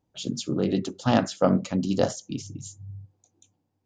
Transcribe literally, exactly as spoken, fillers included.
related to plants from "Candida" species.